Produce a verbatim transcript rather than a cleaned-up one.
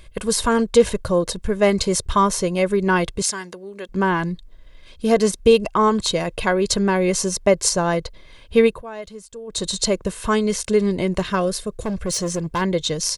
It was found difficult to prevent his passing every night beside the wounded man. He had his big armchair carried to Marius's bedside. He required his daughter to take the finest linen in the house for compresses and bandages.